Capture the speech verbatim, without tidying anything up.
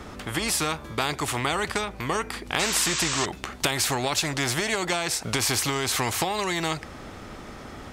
Visa, Bank of America, Merck and Citigroup. Thanks for watching this video, guys. This is Luis from Phone Arena.